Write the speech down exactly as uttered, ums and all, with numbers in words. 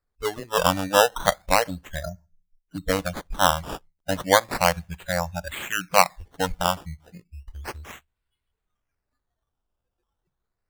so we were on a well-cut bridle trail who bade us pass, as one side of the trail had a sheer drop to four thousand feet in places.